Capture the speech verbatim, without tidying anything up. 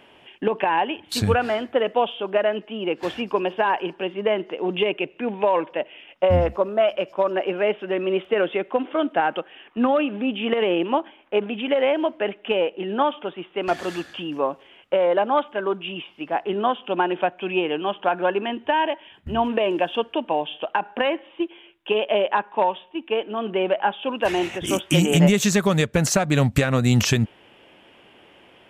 locali, sicuramente sì. Le posso garantire, così come sa il Presidente Ugè, che più volte eh, con me e con il resto del Ministero si è confrontato, noi vigileremo e vigileremo perché il nostro sistema produttivo, eh, la nostra logistica, il nostro manifatturiero, il nostro agroalimentare non venga sottoposto a prezzi che è a costi che non deve assolutamente sostenere. In, in dieci secondi è pensabile un piano di incentivi?